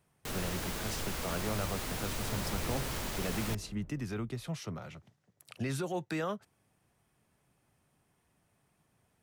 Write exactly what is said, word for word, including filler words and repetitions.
Valérie Pécresse souhaite par ailleurs la retraite à soixante-cinq ans et la dégressivité des allocations chômage. Les Européens